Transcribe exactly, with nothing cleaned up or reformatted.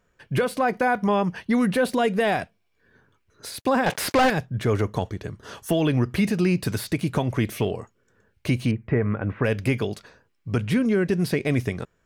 Just like that, Mom. You were just like that. Splat, splat, Jojo copied him, falling repeatedly to the sticky concrete floor. Kiki, Tim, and Fred giggled, but Junior didn't say anything